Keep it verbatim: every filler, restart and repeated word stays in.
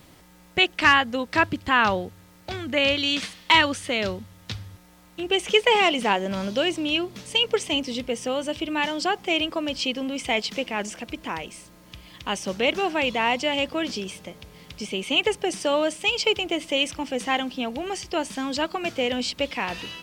Pecado capital, um deles é o seu. Em pesquisa realizada no ano dois mil, cem por cento de pessoas afirmaram já terem cometido um dos sete pecados capitais. A soberba ou vaidade é a recordista. De seiscentas pessoas, cento e oitenta e seis confessaram que em alguma situação já cometeram este pecado.